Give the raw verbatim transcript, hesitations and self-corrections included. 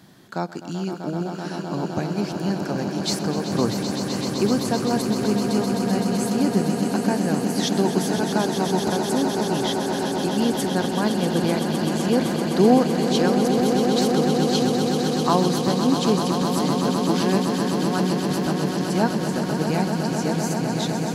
как и у больных неонкологического профиля. И вот согласно проведенному нами исследованию, оказалось, что у сорока одного процента лишь имеется нормальный вариальный резерв до начала специфического лечения, а у остальной части пациентов уже на момент постановки диагноза вариальный резерв снижен.